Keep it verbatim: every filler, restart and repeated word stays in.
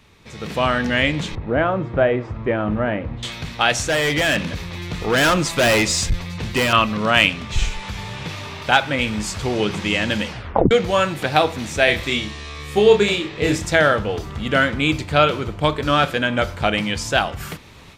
To the firing range, rounds face downrange. I say again, rounds face downrange. That means towards the enemy. Good one for health and safety. four B is terrible. You don't need to cut it with a pocket knife and end up cutting yourself.